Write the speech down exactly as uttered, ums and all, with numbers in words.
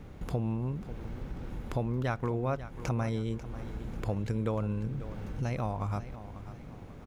ผมผมอยากรู้ว่าทำไมผมถึงโดนไล่ออกอะครับ